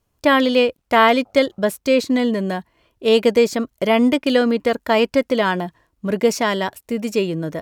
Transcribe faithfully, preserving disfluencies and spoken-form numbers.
Cape ടൗണിലെ Tallital bus സ്റ്റേഷനിൽ നിന്ന് ഏകദേശം രണ്ട് കിലോമീറ്റർ കയറ്റത്തിലാണ് മൃഗശാല സ്ഥിതി ചെയ്യുന്നത്.